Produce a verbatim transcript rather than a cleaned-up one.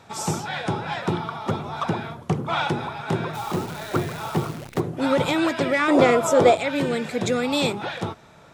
We would end with the round dance so that everyone could join in.